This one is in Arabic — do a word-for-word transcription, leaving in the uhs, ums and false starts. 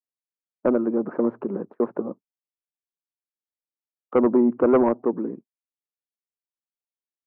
انا اللي جايب خمس كيلات. شفت بقى؟ كانوا بيتكلموا على التوب لين.